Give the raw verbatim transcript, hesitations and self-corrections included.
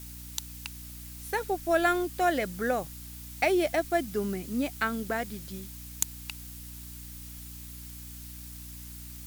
Seƒoƒo la ŋutɔ le blɔ eye eƒe dome nye aŋgbaɖiɖi.